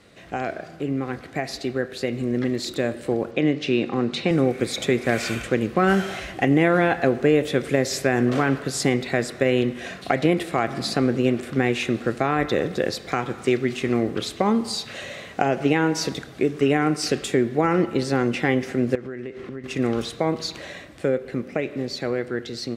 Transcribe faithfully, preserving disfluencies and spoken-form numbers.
Uh, in my capacity representing the Minister for Energy on the tenth of August two thousand twenty-one, an error, albeit of less than one percent, has been identified in some of the information provided as part of the original response. Uh, the, answer to, the answer to one is unchanged from the original response. For completeness, however, it is